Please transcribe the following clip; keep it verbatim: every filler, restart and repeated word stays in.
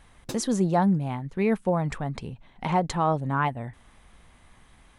This was a young man, three or four and twenty, a head taller than either.